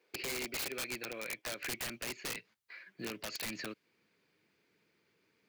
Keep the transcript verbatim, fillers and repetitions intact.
সেই বেশিরভাগই ধরো একটা ফ্রি টাইম পাইছে যে ওর পাঁচটা ইনসে